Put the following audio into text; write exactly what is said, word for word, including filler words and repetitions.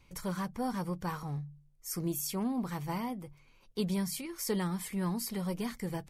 votre rapport à vos parents. Soumission, bravade, et bien sûr, cela influence le regard que va